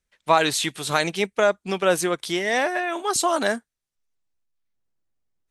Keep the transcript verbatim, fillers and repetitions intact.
Vários tipos. Heineken pra, no Brasil aqui é uma só, né?